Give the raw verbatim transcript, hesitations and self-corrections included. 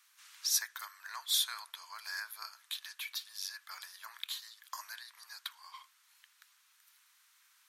C'est comme lanceur de relève qu'il est utilisé par les Yankees en éliminatoire.